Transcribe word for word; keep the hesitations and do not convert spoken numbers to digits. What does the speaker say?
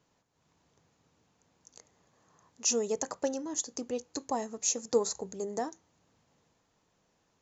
джой я так понимаю что ты блядь тупая вообще в доску блин да